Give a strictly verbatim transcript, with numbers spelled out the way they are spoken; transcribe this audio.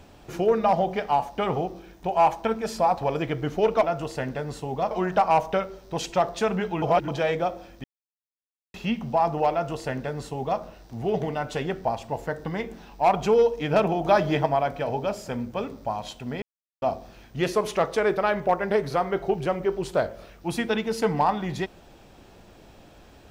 Before ना हो के आफ्टर हो, तो आफ्टर के साथ वाला देखिए बिफोर का जो सेंटेंस होगा उल्टा आफ्टर, तो स्ट्रक्चर भी उल्टा हो जाएगा। ठीक बाद वाला जो सेंटेंस होगा वो होना चाहिए पास्ट परफेक्ट में, और जो इधर होगा ये हमारा क्या होगा, सिंपल पास्ट में होगा। ये सब स्ट्रक्चर इतना इंपॉर्टेंट है, एग्जाम में खूब जम के पूछता है। उसी तरीके से मान लीजिए